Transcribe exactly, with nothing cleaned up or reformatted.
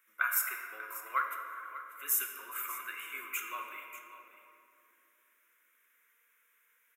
basketball court visible from the huge lobby.